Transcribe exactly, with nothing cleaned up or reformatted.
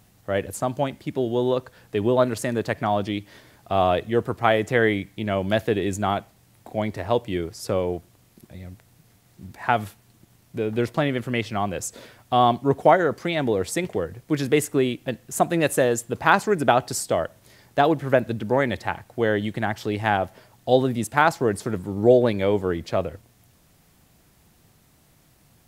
right? At some point, people will look, they will understand the technology. Uh, your proprietary, you know, method is not going to help you. So, you know, have the, there's plenty of information on this. Um, require a preamble or sync word, which is basically a, something that says the password's about to start. That would prevent the De Bruijn attack, where you can actually have all of these passwords sort of rolling over each other.